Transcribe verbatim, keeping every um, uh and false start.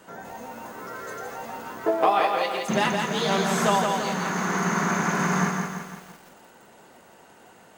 Alright, when it gets back to me, I'm salty.